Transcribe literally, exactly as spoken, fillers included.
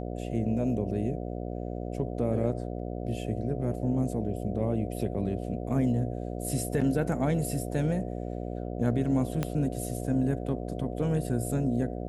şeyinden dolayı çok daha rahat bir şekilde performans alıyorsun. Daha yüksek alıyorsun. Aynı sistem, zaten aynı sistemi ya bir masa üstündeki sistemi laptopta toplamaya çalışsan